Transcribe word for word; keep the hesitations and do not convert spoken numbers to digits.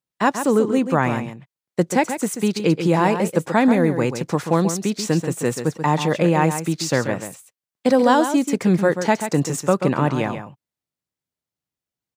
Absolutely, Brian. The text-to-speech A P I is the primary way to perform speech synthesis with Azure A I Speech Service. It allows you to convert text into spoken audio.